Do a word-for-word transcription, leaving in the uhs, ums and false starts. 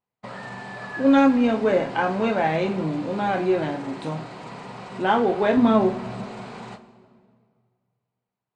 Una mia we amwera enu una riera buto. La wo we ma o.